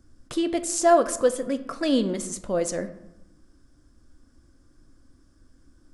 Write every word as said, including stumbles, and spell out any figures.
Keep it so exquisitely clean, Missus Poyser.